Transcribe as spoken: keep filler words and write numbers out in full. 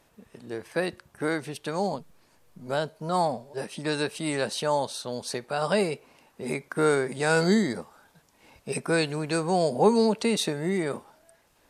Le fait que, justement, maintenant, la philosophie et la science sont séparées et qu'il y a un mur et que nous devons remonter ce mur